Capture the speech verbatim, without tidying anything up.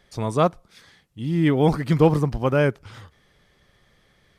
назад, и он каким-то образом попадает